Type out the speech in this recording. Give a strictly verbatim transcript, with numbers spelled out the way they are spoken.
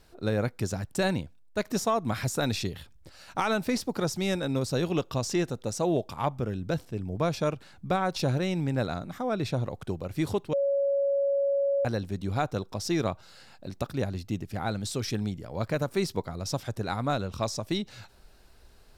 لا يركز على الثاني. اقتصاد مع حسان الشيخ. أعلن فيسبوك رسميا أنه سيغلق خاصية التسوق عبر البث المباشر بعد شهرين من الآن، حوالي شهر أكتوبر، في خطوة على الفيديوهات القصيرة، التقليع الجديدة في عالم السوشيال ميديا. وكتب فيسبوك على صفحة الأعمال الخاصة فيه: